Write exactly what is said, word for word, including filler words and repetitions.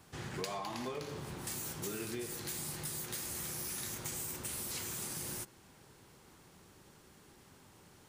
Rumble, a little bit.